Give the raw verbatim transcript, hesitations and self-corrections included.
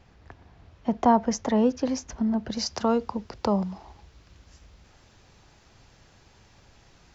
этапы строительства на пристройку к дому